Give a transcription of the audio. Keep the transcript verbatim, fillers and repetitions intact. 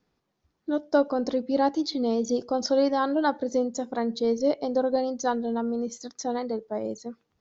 Lottò contro i pirati cinesi, consolidando la presenza francese ed organizzando l'amministrazione del paese.